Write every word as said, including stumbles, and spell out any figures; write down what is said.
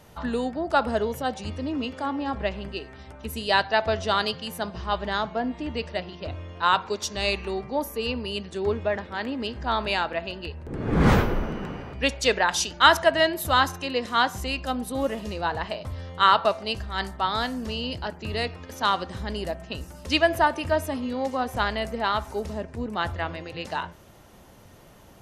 आप लोगों का भरोसा जीतने में कामयाब रहेंगे। किसी यात्रा पर जाने की संभावना बनती दिख रही है। आप कुछ नए लोगों से मेल जोल बढ़ाने में कामयाब रहेंगे। वृश्चिक राशि, आज का दिन स्वास्थ्य के लिहाज से कमजोर रहने वाला है। आप अपने खान पान में अतिरिक्त सावधानी रखें। जीवन साथी का सहयोग और सानिध्य आपको भरपूर मात्रा में मिलेगा।